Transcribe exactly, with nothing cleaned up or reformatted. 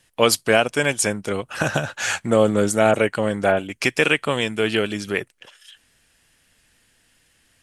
Hospedarte en el centro. No, no es nada recomendable. ¿Qué te recomiendo yo, Lisbeth?